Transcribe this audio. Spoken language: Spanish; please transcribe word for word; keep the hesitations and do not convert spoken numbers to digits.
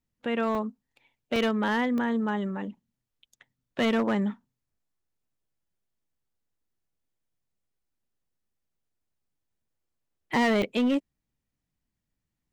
pero, pero mal, mal, mal, mal. Pero bueno, a ver, en